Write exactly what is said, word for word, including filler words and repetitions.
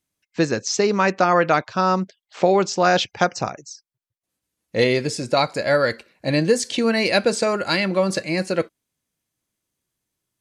Visit savemythyroid.com forward slash peptides. Hey, this is Doctor Eric, and in this Q and A episode, I am going to answer the